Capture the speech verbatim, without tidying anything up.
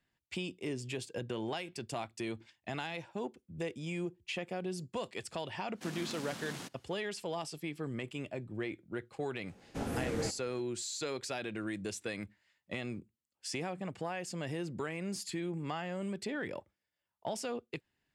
Pete is just a delight to talk to, and I hope that you check out his book. It's called How to Produce a Record, A Player's Philosophy for Making a Great Recording. I am so, so excited to read this thing and see how I can apply some of his brains to my own material. Also, if